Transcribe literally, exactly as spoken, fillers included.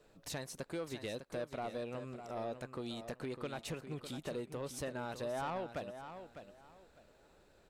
třeba něco takového vidět, to je právě jenom uh, takový, takový jako načrtnutí tady toho scénáře, já ho open.